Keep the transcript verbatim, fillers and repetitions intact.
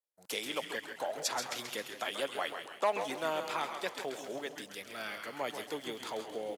紀錄嘅港產片嘅第一位。當然啦，拍一套好嘅電影啦，咁啊亦都要透過